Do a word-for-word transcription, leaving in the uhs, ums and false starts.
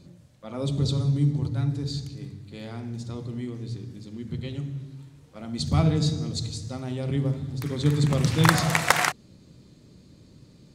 para dos personas muy importantes que, que han estado conmigo desde, desde muy pequeño, para mis padres, a los que están allá arriba. Este concierto es para ustedes.